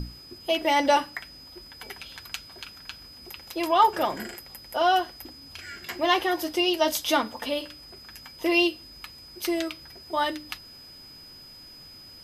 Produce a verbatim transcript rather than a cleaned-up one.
Hey, Panda. You're welcome. Uh, when I count to three, let's jump, okay? Three, two, one.